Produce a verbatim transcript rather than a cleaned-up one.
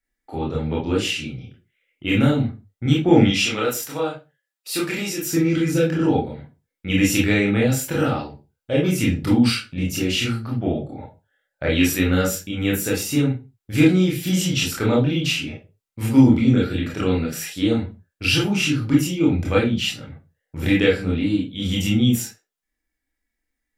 кодом воплощений. И нам, не помнящим родства, все грезятся миры за гробом, недосягаемый астрал, обитель душ, летящих к Богу. А если нас и нет совсем, вернее в физическом обличье, в глубинах электронных схем, живущих бытием двоичным, в рядах нулей и единиц,